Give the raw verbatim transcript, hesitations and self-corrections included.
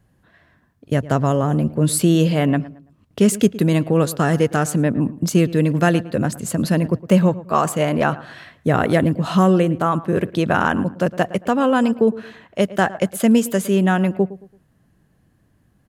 Ja tavallaan niin kuin siihen keskittyminen kuulostaa heti taas, se siirtyy niin kuin välittömästi semmoiseen niin kuin tehokkaaseen ja, ja, ja niin kuin hallintaan pyrkivään, mutta että, että tavallaan niin kuin, että, että se mistä siinä on niin kuin